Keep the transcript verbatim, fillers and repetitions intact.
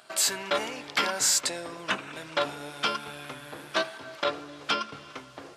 To make us still remember.